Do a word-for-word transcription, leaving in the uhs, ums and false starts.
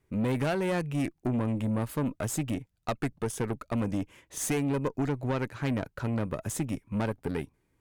ꯃꯦꯘꯥꯂꯌꯥꯒꯤ ꯎꯃꯪꯒꯤ ꯃꯐꯝ ꯑꯁꯤꯒꯤ ꯑꯄꯤꯛꯄ ꯁꯔꯨꯛ ꯑꯃꯗꯤ ꯁꯦꯡꯂꯕ ꯎꯔꯛ ꯋꯥꯔꯛ ꯍꯥꯏꯅ ꯈꯪꯅꯕ ꯑꯁꯤꯒꯤ ꯃꯔꯛꯇ ꯂꯩ꯫